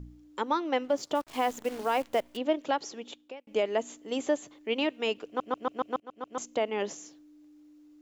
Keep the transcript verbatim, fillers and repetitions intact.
Among members, talk has been rife that even clubs which get their leases renewed may not, not, not, not, not, not tenures.